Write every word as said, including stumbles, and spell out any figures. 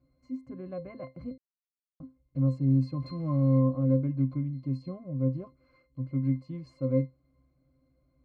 Existe le label Ré... Eh ben, c'est surtout un, un label de communication, on va dire. Donc l'objectif, ça va être